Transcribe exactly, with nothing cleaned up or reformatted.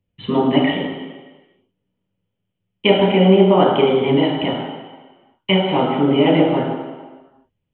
som omväxling. Jag packade ner badgrejerna i en väska. Ett tag funderade jag på att